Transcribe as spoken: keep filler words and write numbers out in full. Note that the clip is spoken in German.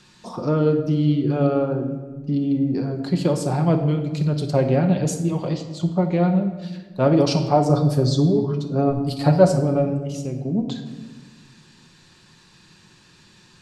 Auch, äh, die, äh, die äh, Küche aus der Heimat mögen die Kinder total gerne, essen die auch echt super gerne. Da habe ich auch schon ein paar Sachen versucht. Äh, ich kann das aber leider nicht sehr gut.